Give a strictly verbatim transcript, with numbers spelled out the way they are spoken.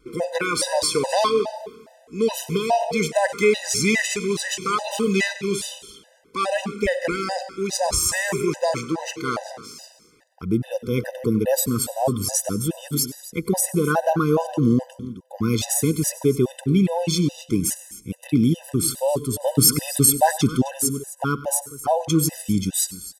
transnacional, nos moldes da que existe nos Estados Unidos, para integrar os acervos das duas casas. A Biblioteca do Congresso Nacional dos Estados Unidos é considerada a maior do mundo, com mais de cento e cinquenta e oito milhões de itens, entre livros, fotos, manuscritos, partituras, mapas, áudios e vídeos.